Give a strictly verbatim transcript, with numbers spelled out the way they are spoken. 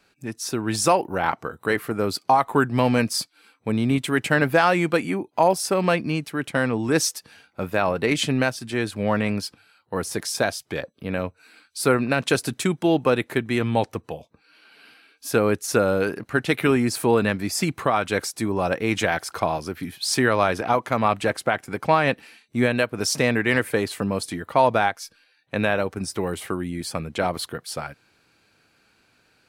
It's a result wrapper, great for those awkward moments when you need to return a value, but you also might need to return a list of validation messages, warnings, or a success bit, you know, sort of not just a tuple, but it could be a multiple. So it's uh, particularly useful in M V C projects, do a lot of AJAX calls. If you serialize outcome objects back to the client, you end up with a standard interface for most of your callbacks, and that opens doors for reuse on the JavaScript side.